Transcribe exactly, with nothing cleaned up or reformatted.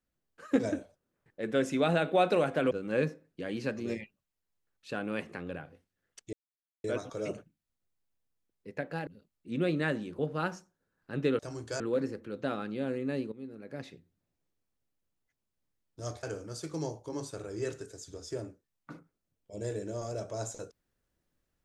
Claro. Entonces, si vas de a cuatro, gasta lo, ¿entendés? Y ahí ya Ok. tiene, ya no es tan grave. Tiene más color. Está caro. Y no hay nadie. Vos vas, antes los Está muy caro. lugares explotaban y ahora no hay nadie comiendo en la calle. No, claro, no sé cómo, cómo se revierte esta situación. Ponele, ¿no? Ahora pasa